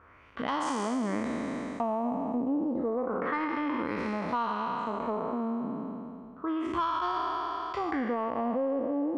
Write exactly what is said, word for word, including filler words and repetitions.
Please, Papa, don't do that.